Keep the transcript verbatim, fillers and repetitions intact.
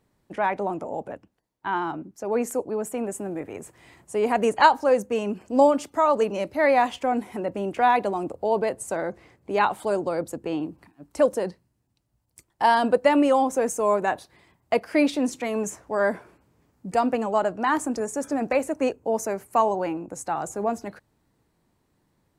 dragged along the orbit. Um, so we, saw, we were seeing this in the movies. So you have these outflows being launched probably near periastron, and they're being dragged along the orbit, so the outflow lobes are being kind of tilted. Um, but then we also saw that accretion streams were dumping a lot of mass into the system and basically also following the stars. So once an